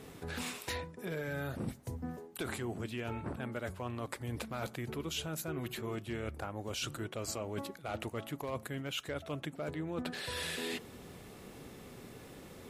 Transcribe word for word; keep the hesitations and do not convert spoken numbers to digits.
Tök jó, hogy ilyen emberek vannak, mint Márti Torosházán, úgyhogy támogassuk őt azzal, hogy látogatjuk a Könyveskert Antikváriumot.